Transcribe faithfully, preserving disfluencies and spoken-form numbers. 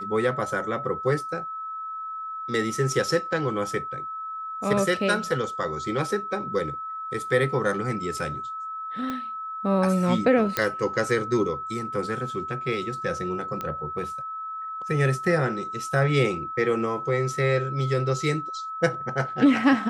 voy a pasar la propuesta. Me dicen si aceptan o no aceptan. Si okay. aceptan, se los pago. Si no aceptan, bueno, espere cobrarlos en diez años. Oh, Así, no, pero... toca, toca ser duro. Y entonces resulta que ellos te hacen una contrapropuesta. Señor Esteban, está bien, pero no pueden ser millón doscientos.